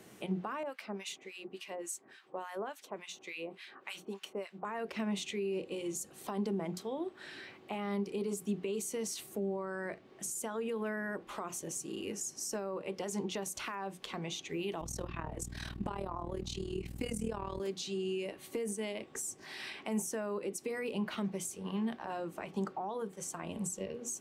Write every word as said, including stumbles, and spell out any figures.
in biochemistry, because while I love chemistry, I think that biochemistry is fundamental and it is the basis for cellular processes. So it doesn't just have chemistry, it also has biology, physiology, physics. And so it's very encompassing of, I think, all of the sciences.